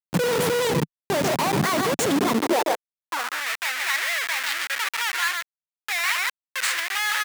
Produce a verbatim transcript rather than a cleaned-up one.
我是恩爱激情坦克。